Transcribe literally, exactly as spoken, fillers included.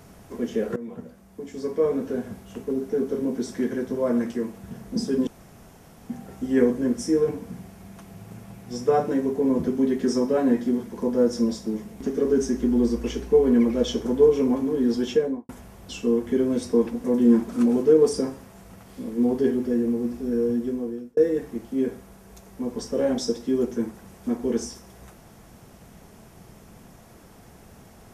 хоч є громада. Хочу запевнити, що колектив тернопільських рятувальників на сьогодні є одним цілим, здатний виконувати будь-які завдання, які покладаються на службу. Ті традиції, які були започатковані, ми далі продовжимо. Ну і, звичайно, що керівництво управління молодилося, в молодих людей є нові ідеї, які ми постараємося втілити на користь